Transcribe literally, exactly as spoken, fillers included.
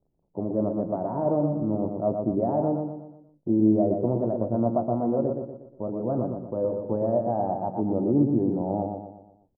como que nos separaron, nos auxiliaron, y ahí como que la cosa no pasó a mayores, porque bueno, fue, fue a, a puño limpio y no,